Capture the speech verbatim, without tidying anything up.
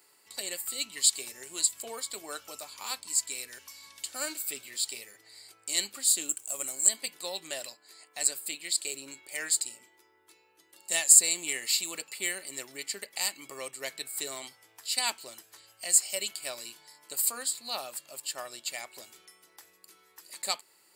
played a figure skater who is forced to work with a hockey skater turned figure skater in pursuit of an Olympic gold medal as a figure skating pairs team. That same year, she would appear in the Richard Attenborough-directed film Chaplin as Hetty Kelly, the first love of Charlie Chaplin. A couple